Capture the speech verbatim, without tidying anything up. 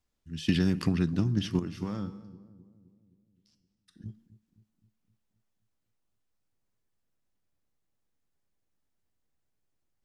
Je me suis jamais plongé dedans, mais je vois, je vois.